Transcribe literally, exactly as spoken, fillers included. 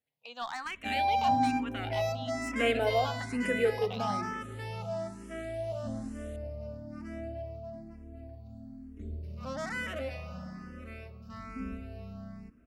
You know, I like I like a thing with an upbeat. Nee, maar wat? Think of your good name.